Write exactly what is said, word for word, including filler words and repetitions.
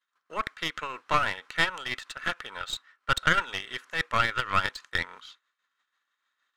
What people buy can lead to happiness, but only if they buy the right things.